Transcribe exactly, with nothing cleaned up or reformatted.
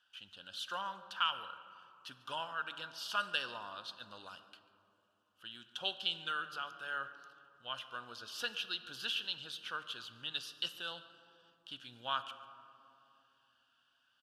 Washington, a strong tower to guard against Sunday laws and the like. For you Tolkien nerds out there, Washburn was essentially positioning his church as Minas Ithil, keeping watch